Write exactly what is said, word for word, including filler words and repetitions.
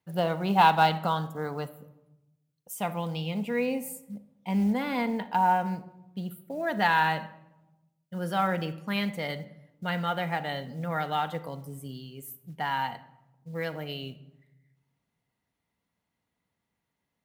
the rehab I'd gone through with several knee injuries. And then um, before that, it was already planted. My mother had a neurological disease that really